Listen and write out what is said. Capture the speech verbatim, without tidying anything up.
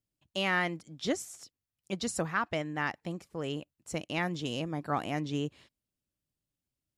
And just it just so happened that thankfully to Angie, my girl Angie,